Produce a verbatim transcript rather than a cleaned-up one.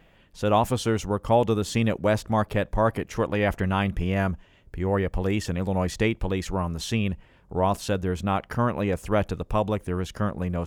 said officers were called to the scene at West Marquette Park at shortly after nine p.m. Peoria Police and Illinois State Police were on the scene. Roth said there's not currently a threat to the public. There is currently no